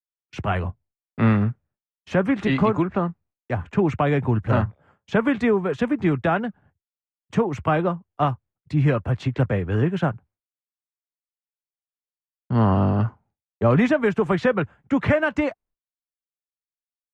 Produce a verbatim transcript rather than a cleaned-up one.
sprækker. Mm. Så vil det I, kun... I guldpladen? Ja, to sprækker i guldpladen. Ja. Så vil det jo, så vil det jo danne to sprækker af de her partikler bagved, ikke sandt? Uh. Jo, ligesom hvis du for eksempel... Du kender det